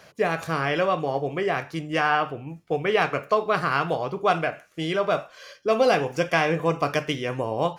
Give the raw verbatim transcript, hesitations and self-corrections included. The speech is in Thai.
อยากหายแล้วอะหมอผมไม่อยากกินยาผมผมไม่อยากแบบต้องมาหาหมอทุกวันแบบนี้แล้วแบบแล้วเมื่อไหร่ผมจะกลายเป็นคนปกติอะหมอ